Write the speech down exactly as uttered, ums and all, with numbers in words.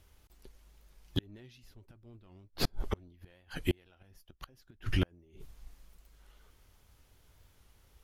Les neiges y sont abondantes en hiver et elles restent presque toute l'année.